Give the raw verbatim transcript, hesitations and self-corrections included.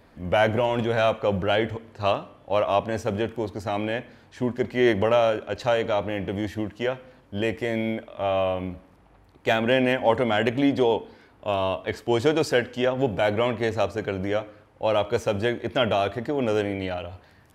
Background जो है आपका ब्राइट था और आपने सब्जेक्ट को उसके सामने शूट करके एक बड़ा अच्छा एक आपने इंटरव्यू शूट किया, लेकिन कैमरे ने ऑटोमेटिकली जो एक्सपोजर जो सेट किया वो बैकग्राउंड के हिसाब से कर दिया और आपका सब्जेक्ट इतना डार्क है कि वो नज़र ही नहीं आ रहा।